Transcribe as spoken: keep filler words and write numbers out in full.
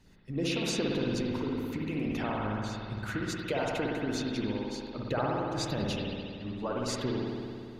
Initial symptoms include feeding intolerance, increased gastric residuals, abdominal distension, and bloody stool.